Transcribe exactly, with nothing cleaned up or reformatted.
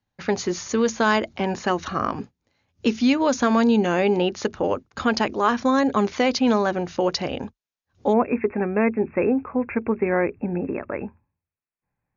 references suicide and self-harm. If you or someone you know needs support, contact Lifeline on thirteen eleven fourteen. Or if it's an emergency, call triple zero immediately.